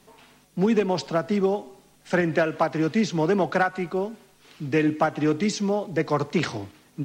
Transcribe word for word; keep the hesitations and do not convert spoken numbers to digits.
muy demostrativo frente al patriotismo democrático del patriotismo de Cortijo.